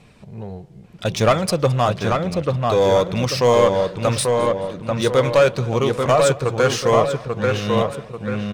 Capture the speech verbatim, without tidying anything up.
Ну, а чи реально це догнати? Чи реально це догнати? То, тому що, тому що там, я пам'ятаю, ти говорив фразу про те, що